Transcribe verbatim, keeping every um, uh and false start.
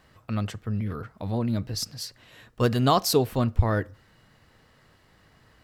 an entrepreneur, of owning a business. But the not so fun part